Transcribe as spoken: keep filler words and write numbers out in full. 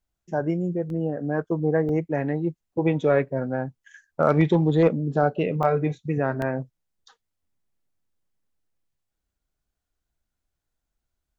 शादी नहीं करनी है, मैं तो, मेरा यही प्लान है कि खूब एंजॉय करना है। अभी तो मुझे जाके मालदीव्स भी जाना है।